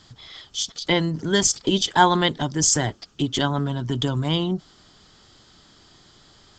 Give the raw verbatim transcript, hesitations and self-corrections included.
and list each element of the set, each element of the domain,